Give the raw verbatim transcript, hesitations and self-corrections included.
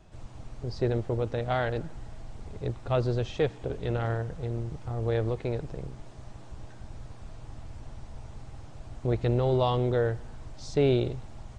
and see them for what they are, it, it causes a shift in our, in our way of looking at things. We can no longer see